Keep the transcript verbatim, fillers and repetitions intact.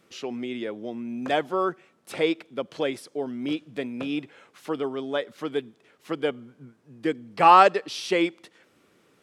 social media will never take the place or meet the need for the for the for the the God-shaped